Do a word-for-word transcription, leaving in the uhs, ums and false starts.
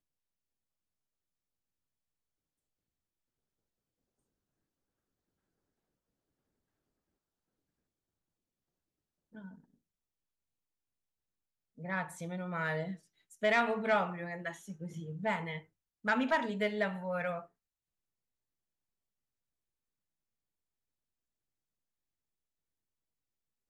Ah, grazie, meno male. Speravo proprio che andasse così. Bene, ma mi parli del lavoro?